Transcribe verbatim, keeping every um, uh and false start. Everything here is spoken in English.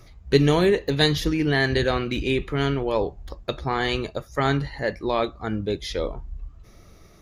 Benoit eventually landed on the apron while applying a front headlock on Big Show.